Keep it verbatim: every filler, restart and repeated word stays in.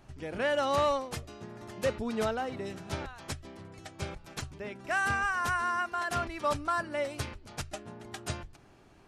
Guerrero de puño al aire, de Camarón y Bob Marley,